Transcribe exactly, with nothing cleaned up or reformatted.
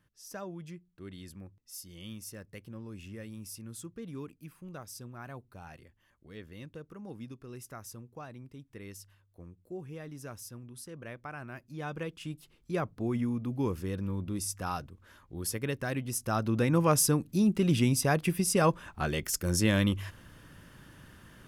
saúde, turismo, ciência, tecnologia e ensino superior e Fundação Araucária. O evento é promovido pela Estação quarenta e três, com correalização do Sebrae Paraná e Abratic e apoio do Governo do Estado. O secretário de Estado da Inovação e Inteligência Artificial, Alex Canziani,